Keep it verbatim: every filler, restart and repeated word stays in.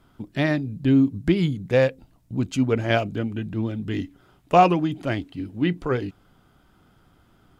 and do be that which you would have them to do and be. Father, we thank you. We pray.